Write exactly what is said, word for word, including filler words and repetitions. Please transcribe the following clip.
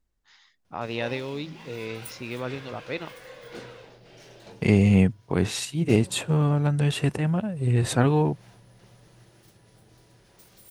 a día de hoy eh, sigue valiendo la pena. Eh, pues sí, de hecho, hablando de ese tema, es algo